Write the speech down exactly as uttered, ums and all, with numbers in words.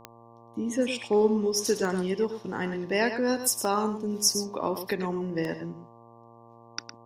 Dieser Strom musste dann jedoch von einem bergwärts fahrenden Zug aufgenommen werden.